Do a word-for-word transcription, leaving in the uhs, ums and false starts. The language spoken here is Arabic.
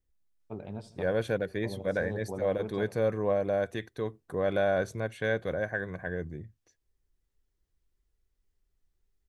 ولا يا انستا باشا، لا ولا فيس ولا واتساب انستا ولا ولا تويتر؟ تويتر ولا تيك توك ولا سناب شات ولا اي حاجه من الحاجات دي.